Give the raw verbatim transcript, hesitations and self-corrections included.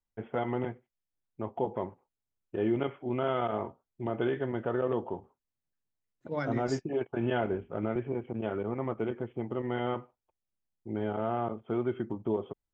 exámenes nos copan. Y hay una, una materia que me carga loco, ¿Cuál análisis es? de señales, análisis de señales. Es una materia que siempre me ha, me ha sido dificultosa.